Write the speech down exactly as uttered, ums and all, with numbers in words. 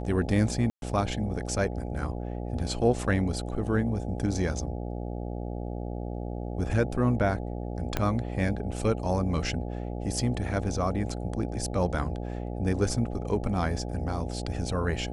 They were dancing and flashing with excitement now, and his whole frame was quivering with enthusiasm. With head thrown back, and tongue, hand, and foot all in motion, he seemed to have his audience completely spellbound, and they listened with open eyes and mouths to his oration.